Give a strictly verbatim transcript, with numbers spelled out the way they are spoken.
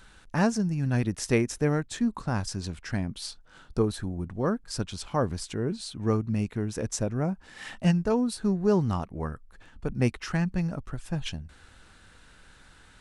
As in the United States, there are two classes of tramps, those who would work, such as harvesters, road makers, et cetera, and those who will not work, but make tramping a profession.